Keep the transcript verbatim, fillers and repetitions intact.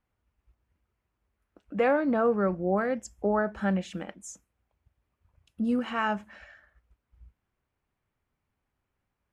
There are no rewards or punishments. You have